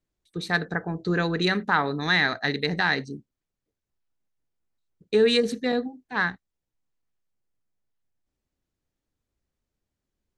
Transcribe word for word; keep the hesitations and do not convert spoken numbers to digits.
Puxado para a cultura oriental, não é? A liberdade. Eu ia te perguntar.